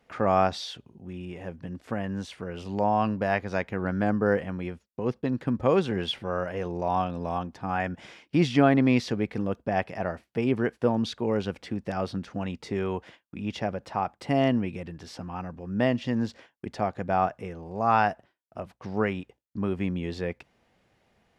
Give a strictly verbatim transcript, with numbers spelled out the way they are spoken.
Cross. We have been friends for as long back as I can remember, and we've both been composers for a long, long time. He's joining me so we can look back at our favorite film scores of two thousand twenty-two. We each have a top ten. We get into some honorable mentions. We talk about a lot of great movie music.